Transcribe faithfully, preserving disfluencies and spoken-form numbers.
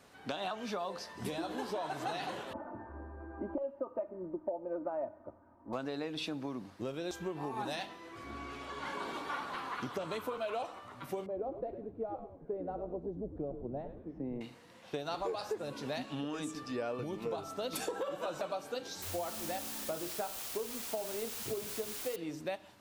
Ganhava os jogos. Ganhava os jogos, né? E quem é o seu técnico do Palmeiras da época? Vanderlei Luxemburgo. Vanderlei Luxemburgo, né? E também foi o melhor, foi o melhor técnico que treinava vocês no campo, né? Sim. Treinava bastante, né? Muito Esse diálogo. Muito mano. bastante. E fazia bastante esporte, né? Pra deixar todos os palmeirenses corintianos felizes, né?